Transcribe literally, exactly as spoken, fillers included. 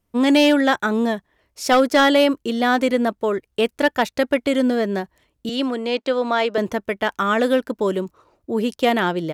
അങ്ങനെയുള്ള അങ്ങ് ശൗചാലയം ഇല്ലാതിരുന്നപ്പോൾ എത്ര കഷ്ടപ്പെട്ടിരുന്നുവെന്ന് ഈ മുന്നേറ്റവുമായി ബന്ധപ്പെട്ട ആളുകൾക്ക് പോലും ഊഹിക്കാനാവില്ല.